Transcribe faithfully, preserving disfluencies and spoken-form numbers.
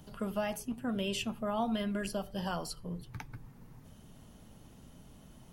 provides information for all members of the household.